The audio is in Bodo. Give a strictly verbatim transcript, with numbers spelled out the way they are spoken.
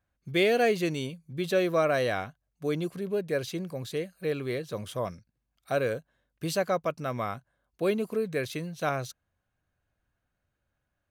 बे रायजोनि विजयवाड़ाया बयनिख्रुइबो देरसिन गंसे रेलवे जंक्शन आरो विशाखापत्तनमआ बयनिख्रुइ देरसिन जाहाज